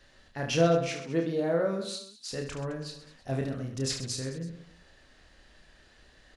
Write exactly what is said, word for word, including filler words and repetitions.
At Judge Ribeiro's, said Torres, evidently disconcerted.